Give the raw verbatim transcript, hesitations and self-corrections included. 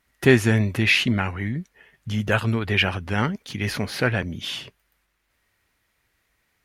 Taizen Deshimaru dit d'Arnaud Desjardins qu'il est son seul ami.